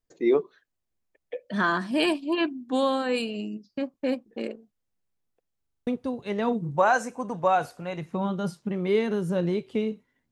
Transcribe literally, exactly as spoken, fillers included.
tío. Ah, hehe, boi. Muito, ele é o básico do básico, né? Ele foi uma das primeiras ali que